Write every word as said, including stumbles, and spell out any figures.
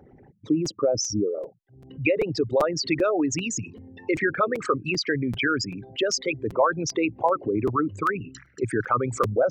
please press zero. Getting to Blinds to Go is easy. If you're coming from eastern New Jersey, just take the Garden State Parkway to Route three. If you're coming from west